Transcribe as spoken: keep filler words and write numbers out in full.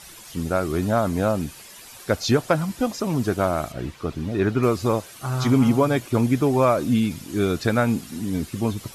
있습니다. 왜냐하면 그러니까 지역 간 형평성 문제가 있거든요. 예를 들어서 아. 지금 이번에 경기도가 이 재난 기본소득